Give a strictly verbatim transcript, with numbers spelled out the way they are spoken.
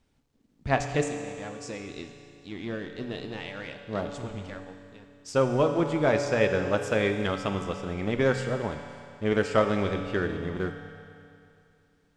past kissing, maybe I would say it, you're, you're in the in that area. Right. You just want to be careful. Yeah. So what would you guys say to, let's say, you know, someone's listening and maybe they're struggling. Maybe they're struggling with impurity. Maybe they're